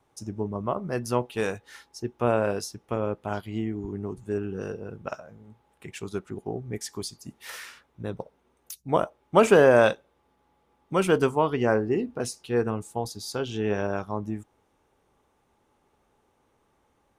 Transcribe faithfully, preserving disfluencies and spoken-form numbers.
c'est des beaux moments, mais disons que c'est pas c'est pas Paris ou une autre ville, euh, ben, quelque chose de plus gros, Mexico City. Mais bon, moi moi je vais moi je vais devoir y aller parce que dans le fond c'est ça, j'ai euh, rendez-vous